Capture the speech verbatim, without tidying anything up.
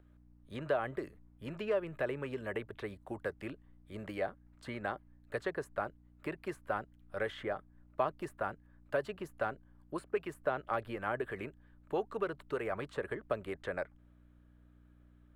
இந்த ஆண்டு இந்தியாவின் தலைமையில் நடைபெற்ற இக்கூட்டத்தில் இந்தியா, சீனா, Kazakhstan, Kyrgyzstan, Russia, Pakistan, Tajikistan, Uzbekistan ஆகிய நாடுகளின் போக்குவரத்துத்துறை அமைச்சர்கள் பங்கேற்றனர்.